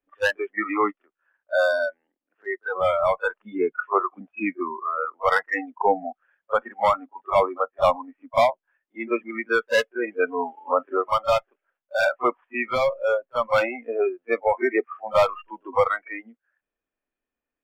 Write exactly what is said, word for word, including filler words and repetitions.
já em dois mil e oito, uh, foi pela autarquia que foi reconhecido uh, o Barranquenho como Património Cultural e Material Municipal, e em dois mil e dezassete, ainda no, no anterior mandato, uh, foi possível uh, também uh, desenvolver e aprofundar o estudo do Barranquenho